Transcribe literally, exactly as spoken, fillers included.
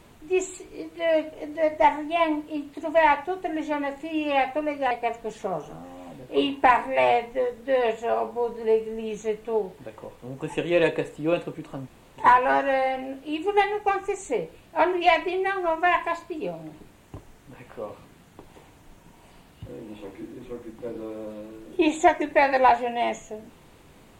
Dis, de, de, d'Ariane, il trouvait à toutes les jeunes filles et à tous les gars quelque chose. Ah, et il parlait de d'eux au bout de l'église et tout. D'accord. Vous préfériez aller à Castillon, être plus tranquille. Alors, euh, il voulait nous confesser. On lui a dit non, on va à Castillon. D'accord. Il s'occupait de... Il s'occupait de la jeunesse.